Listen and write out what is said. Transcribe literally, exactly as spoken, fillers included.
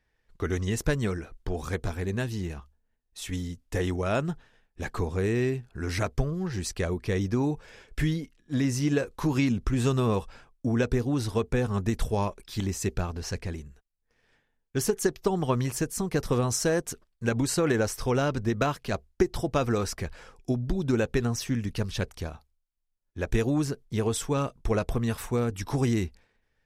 Colonie espagnole pour réparer les navires. Suit Taïwan, la Corée, le Japon jusqu'à Hokkaido, puis les îles Kuril plus au nord, où la Pérouse repère un détroit qui les sépare de Sakhaline. Le sept septembre mille sept cent quatre-vingt-sept, la boussole et l'astrolabe débarquent à Petropavlovsk, au bout de la péninsule du Kamtchatka. La Pérouse y reçoit pour la première fois du courrier.